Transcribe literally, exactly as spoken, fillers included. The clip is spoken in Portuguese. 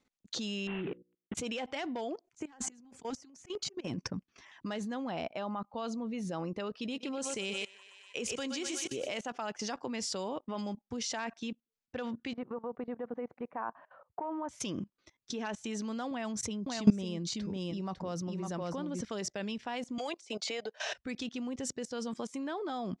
que seria até bom se racismo fosse um sentimento, mas não é, é uma cosmovisão. Então eu queria que você expandisse essa fala que você já começou, vamos puxar aqui, pra eu, pedir, eu vou pedir para você explicar como assim, que racismo não é um sentimento, é um sentimento e uma cosmovisão. E uma cosmovisão. Quando você falou isso para mim faz muito sentido, porque que muitas pessoas vão falar assim, não, não,